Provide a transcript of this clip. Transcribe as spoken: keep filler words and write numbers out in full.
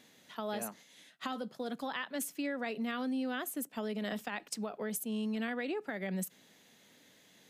tell us yeah. how the political atmosphere right now in the U S is probably going to affect what we're seeing in our radio program this